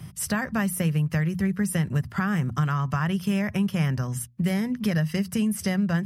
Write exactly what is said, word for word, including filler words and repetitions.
Start by saving thirty-three percent with Prime on all body care and candles. Then get a fifteen stem bunch